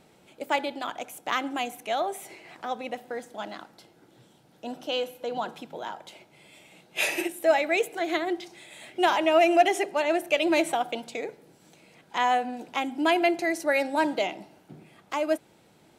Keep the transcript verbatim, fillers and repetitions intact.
If I did not expand my skills, I'll be the first one out, in case they want people out. So I raised my hand, not knowing what, is it, what I was getting myself into. Um, and my mentors were in London. I was